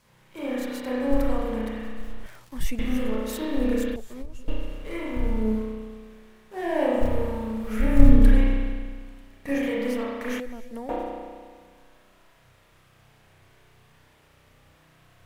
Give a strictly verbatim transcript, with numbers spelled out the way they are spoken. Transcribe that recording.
Et un cristal dans notre ordinateur. Ensuite, vous aurez cinq mille pour onze. Et vous... Euh, vous... je vais vous montrer que je l'ai déjà, que je l'ai maintenant.